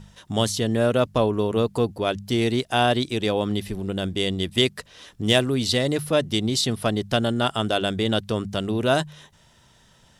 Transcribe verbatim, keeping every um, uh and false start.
Monseigneur Paulo Rocco Gualtieri ary ireo amin'ny fivondronam-ben'ny évêque. Mialoha izay nefa dia nisy mifanetanana an-dalambe natao amin'ny tanora